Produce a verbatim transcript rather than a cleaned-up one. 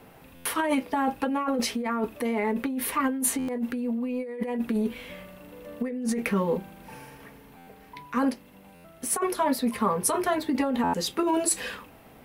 fight that banality out there and be fancy and be weird and be whimsical. And sometimes we can't. Sometimes we don't have the spoons,